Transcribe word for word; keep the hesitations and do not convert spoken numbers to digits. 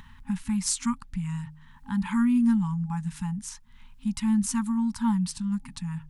Her face struck Pierre, and hurrying along by the fence, he turned several times to look at her.